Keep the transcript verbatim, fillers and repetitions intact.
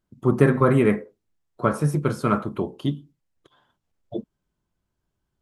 poter guarire qualsiasi persona tu tocchi.